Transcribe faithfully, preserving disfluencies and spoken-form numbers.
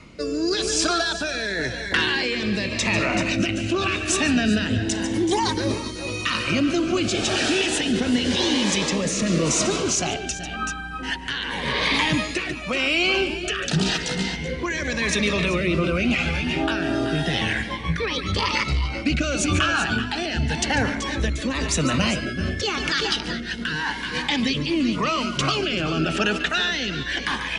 Whistler! I am the terror that flaps in the night. I am the widget missing from the easy-to-assemble swing set. I am Darkwing Duck. Wherever there's an evildoer evil-doing, I'll be there. Great, Dad. Because I am the terror that flaps in the night. Yeah, gotcha. I am the ingrown toenail on the foot of crime. I